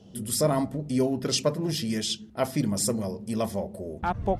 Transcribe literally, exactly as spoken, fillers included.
do sarampo e outras patologias, afirma Samuel Ilavoco. Há pouco